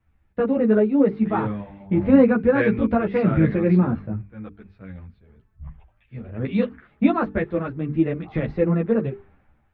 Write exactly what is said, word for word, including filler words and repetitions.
della Juve si fa io il finale di campionato e tutta la Champions che è rimasta. Tendo a pensare che non sia vero. Io, io, io mi aspetto una smentita, cioè se non è vero...